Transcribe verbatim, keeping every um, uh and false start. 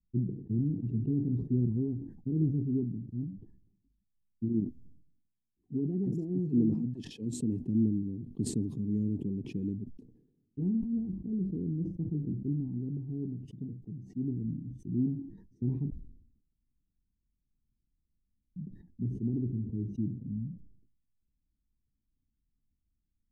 جدا، فاهمني؟ عشان كده كان اختياره هو. هو راجل ذكي جدا، فاهم؟ إمم. وبدأ بس بقى حاسس إن ما فاهم. حدش أصلًا اهتم إن القصة اتغيّرت والّا اتشقلبت. لا لا لا خالص، هو الناس دخلت الفيلم عجبها ومبسوطة بالتمثيل وبالممثلين الصراحة. بس برضه كانوا كويسين، فاهمني؟